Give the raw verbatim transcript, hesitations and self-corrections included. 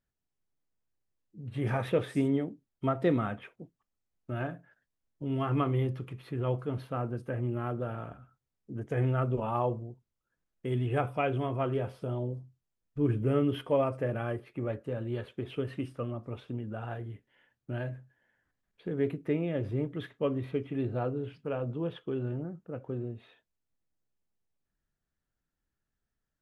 de raciocínio matemático, né? Um armamento que precisa alcançar determinada, determinado alvo, ele já faz uma avaliação dos danos colaterais que vai ter ali, as pessoas que estão na proximidade, né? Você vê que tem exemplos que podem ser utilizados para duas coisas, né? Para coisas